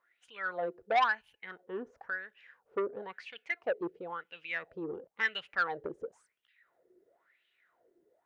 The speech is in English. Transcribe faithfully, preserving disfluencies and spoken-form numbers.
Whistler Lake Bath and ask her for an extra ticket if you want the V I P one. End of parenthesis.